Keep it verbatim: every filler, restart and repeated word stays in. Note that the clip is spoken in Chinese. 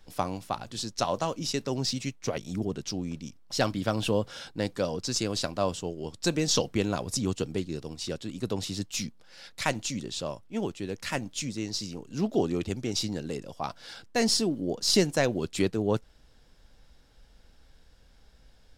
方法，就是找到一些东西去转移我的注意力。像比方说那个我之前有想到说，我这边手边啦，我自己有准备一个东西啊，就是一个东西是剧。看剧的时候，因为我觉得看剧这件事情，如果有一天变新人类的话，但是我现在我觉得我